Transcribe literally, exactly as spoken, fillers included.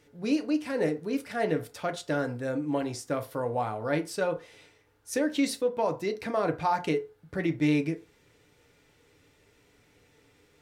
we we kind of we've kind of touched on the money stuff for a while, right? So Syracuse football did come out of pocket pretty big